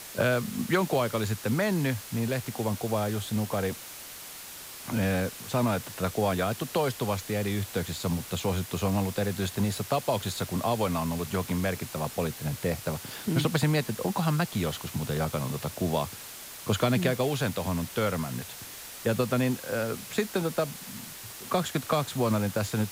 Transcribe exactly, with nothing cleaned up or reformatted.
Ö, jonkun aika oli sitten mennyt, niin lehtikuvan kuvaaja Jussi Nukari ö, sanoi, että tätä kuvaa on jaettu toistuvasti eri yhteyksissä, mutta suositus on ollut erityisesti niissä tapauksissa, kun avoinna on ollut jokin merkittävä poliittinen tehtävä. Mm. Mä rupesin miettimään, että onkohan mäkin joskus muuten jakanut tätä kuvaa, koska ainakin mm. aika usein tohon on törmännyt. Ja tota niin, äh, sitten tota kaksikymmentäkaksi vuonna niin tässä nyt